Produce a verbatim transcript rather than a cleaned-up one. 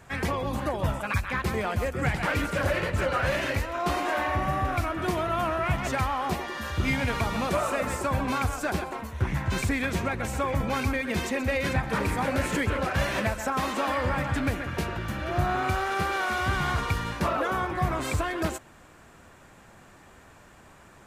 Closed doors, and I got me a hit record. I used to hate it till I hate it. Oh, I'm doing all right, y'all. Even if I must say so myself. You see, this record sold one million ten days after it was on the street, and that sounds all right to me.